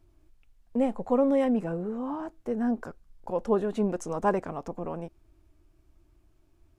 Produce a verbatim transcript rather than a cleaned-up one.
ね、心の闇がうわーってなんかこう登場人物の誰かのところに